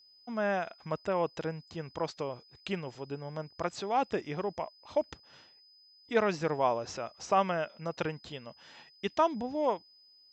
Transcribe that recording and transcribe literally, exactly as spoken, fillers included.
Матео Трентін просто кинув в один момент працювати, і група хоп, і розірвалася саме на Трентіно. І там було